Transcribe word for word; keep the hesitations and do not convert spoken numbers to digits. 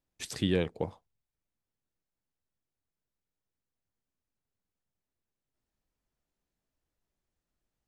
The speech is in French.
industriel, quoi.